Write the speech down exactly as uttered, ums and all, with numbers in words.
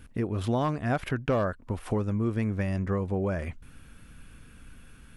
It was long after dark before the moving van drove away.